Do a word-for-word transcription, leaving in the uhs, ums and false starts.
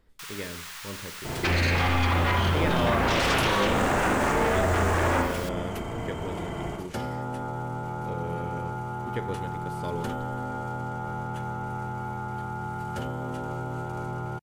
Igen, mondhatjuk. Igen, a kutyakozmetikus kutyakozmetika szalont